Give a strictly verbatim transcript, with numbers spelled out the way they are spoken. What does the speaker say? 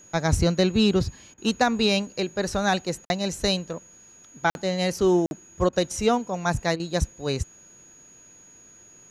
propagación del virus, y también el personal que está en el centro va a tener su protección con mascarillas puestas.